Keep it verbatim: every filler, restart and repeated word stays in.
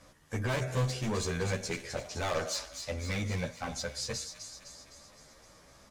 The guy thought he was a lunatic at large and made him unsuccessful.